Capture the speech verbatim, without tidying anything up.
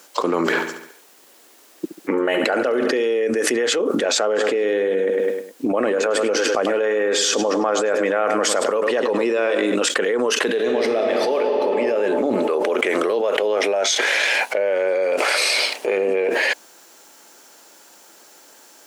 Colombia. Me encanta oírte decir eso. Ya sabes que, bueno, ya sabes que los españoles somos más de admirar nuestra propia comida y nos creemos que tenemos la mejor comida del mundo porque engloba todas las... Eh, eh,